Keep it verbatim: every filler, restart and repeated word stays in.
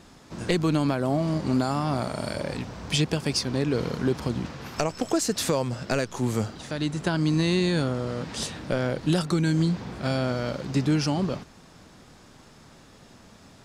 Et bon an mal an, on a, euh, j'ai perfectionné le, le produit. Alors pourquoi cette forme à la couve? Il fallait déterminer euh, euh, l'ergonomie euh, des deux jambes.